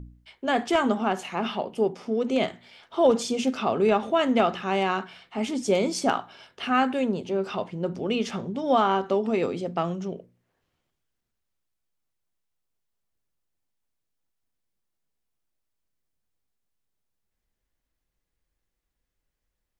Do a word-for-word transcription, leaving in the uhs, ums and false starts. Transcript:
那这样的话才好做铺垫。后期是考虑要换掉它呀，还是减小它对你这个考评的不利程度啊，都会有一些帮助。